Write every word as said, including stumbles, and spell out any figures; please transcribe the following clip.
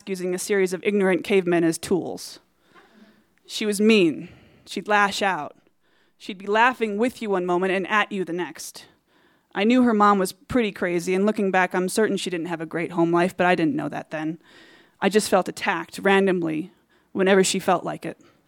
using a series of ignorant cavemen as tools. She was mean. She'd lash out. She'd be laughing with you one moment and at you the next. I knew her mom was pretty crazy, and looking back, I'm certain she didn't have a great home life, but I didn't know that then. I just felt attacked randomly whenever she felt like it.